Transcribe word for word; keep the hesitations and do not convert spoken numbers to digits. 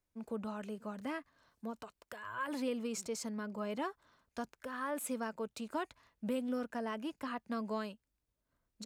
को डरले गर्दा म तत्काल रेलवे स्टेसनमा गएर तत्काल सेवाको टिकट बेङ्गलोरका लागि काट्न गएँ।